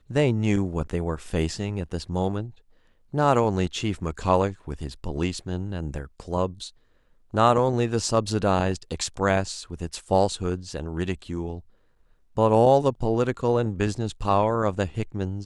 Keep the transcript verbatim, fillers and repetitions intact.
They knew what they were facing at this moment. Not only Chief McCulloch with his policemen and their clubs, not only the subsidized Express with its falsehoods and ridicule, but all the political and business power of the Hickmans